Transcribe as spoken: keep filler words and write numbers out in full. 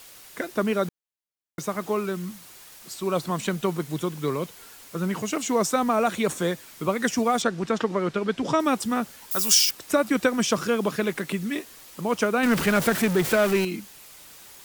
כן, תמיר אדם, בסך הכל עשו לעצמם שם טוב בקבוצות גדולות, אז אני חושב שהוא עשה מהלך יפה, וברגע שהוא ראה שהקבוצה שלו כבר יותר בטוחה מעצמה, אז הוא קצת יותר משחרר בחלק הקדמי, למרות שעדיין מבחינה טקטית בית"ר היא